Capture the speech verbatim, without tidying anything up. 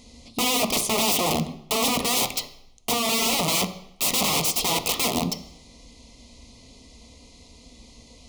You this Muslim, incorrect, and moreover, false to your kind.